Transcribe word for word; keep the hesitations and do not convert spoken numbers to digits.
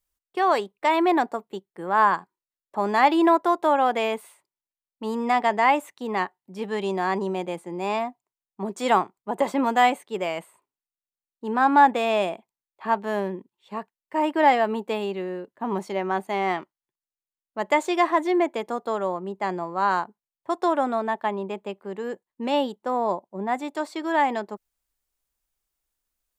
今日いっかいめのトピックは隣のトトロです。みんなが大好きなジブリのアニメですね。もちろん私も大好きです。今まで多分ひゃっかいぐらいは見ているかもしれません。私が初めてトトロを見たのはトトロの中に出てくるメイと同じ年ぐらいの時